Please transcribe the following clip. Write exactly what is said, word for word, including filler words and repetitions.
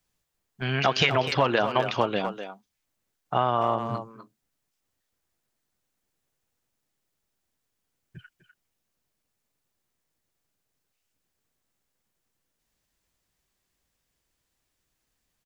อืมโอเคนมถั่วเหลืองนมถั่วเหลืองเอ่อ